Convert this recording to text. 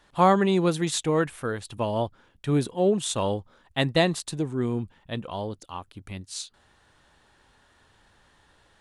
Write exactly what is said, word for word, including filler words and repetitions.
Harmony was restored first of all to his own soul, and thence to the room and all its occupants.